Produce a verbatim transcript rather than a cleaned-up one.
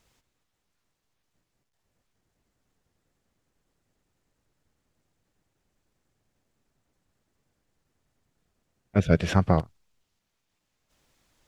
Ah, ça a été sympa.